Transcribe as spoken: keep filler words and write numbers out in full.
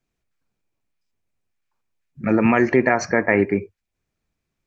मतलब मल्टीटास्क का टाइप ही।